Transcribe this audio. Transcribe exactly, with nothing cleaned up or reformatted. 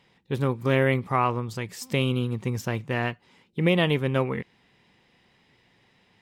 There's no glaring problems like staining and things like that. You may not even know what you're